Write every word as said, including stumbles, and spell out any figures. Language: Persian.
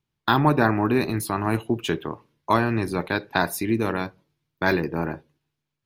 اما در مورد انسان های خوب چطور؟ آیا نزاکت تأثیری دارد؟ بله، دارد.